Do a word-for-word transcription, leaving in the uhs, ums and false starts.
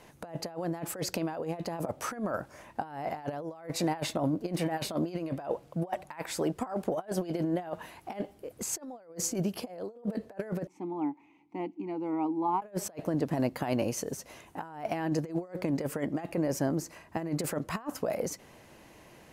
But uh, when that first came out, we had to have a primer uh, at a large national, international meeting about what actually PARP was. We didn't know. And similar with C D K, a little bit better, but similar. That, you know, there are a lot of cyclin-dependent kinases, uh, and they work in different mechanisms and in different pathways.